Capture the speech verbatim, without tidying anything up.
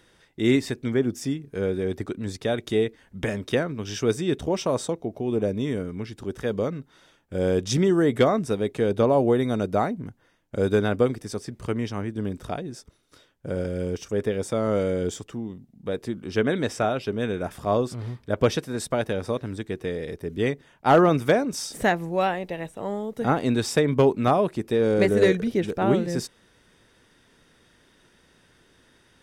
Et cet nouvel outil euh, d'écoute musicale qui est Bandcamp. Donc, j'ai choisi trois chansons qu'au cours de l'année, euh, moi, j'ai trouvé très bonnes. Euh, Jimmy Ray Guns avec euh, Dollar Waiting on a Dime, euh, d'un album qui était sorti le premier janvier deux mille treize. Euh, je trouvais intéressant, euh, surtout, ben, j'aimais le message, j'aimais la, la phrase. Mm-hmm. La pochette était super intéressante, la musique était, était bien. Aaron Vance. Sa voix intéressante. Hein, In the Same Boat Now, qui était... Euh, Mais le, c'est de lui que je parle. Oui, c'est